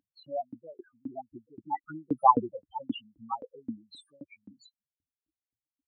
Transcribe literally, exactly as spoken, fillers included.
certain days we want to give my undivided attention to my own instructions.